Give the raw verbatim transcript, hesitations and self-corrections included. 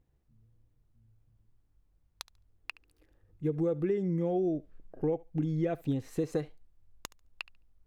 Yabuabli nyou klok blia fian sese